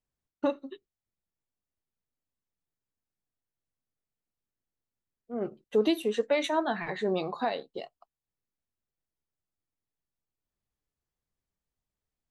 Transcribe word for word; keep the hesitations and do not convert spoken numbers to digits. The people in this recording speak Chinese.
嗯，主题曲是悲伤的还是明快一点？